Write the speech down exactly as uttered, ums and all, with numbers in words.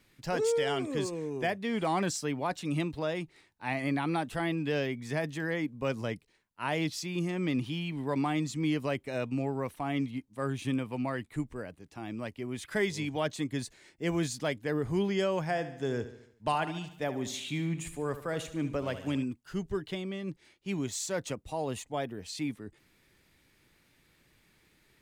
touchdown, because that dude, honestly, watching him play, I, and I'm not trying to exaggerate, but like I see him and he reminds me of like a more refined version of Amari Cooper at the time. Like it was crazy Ooh. watching, because it was like there were, Julio had the body that was huge for a freshman, but like when Cooper came in, he was such a polished wide receiver.